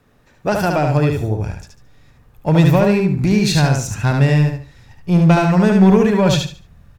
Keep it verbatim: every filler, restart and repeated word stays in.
و خبرهای خوب و بد. امیدواریم بیش از همه این برنامه مروری باشه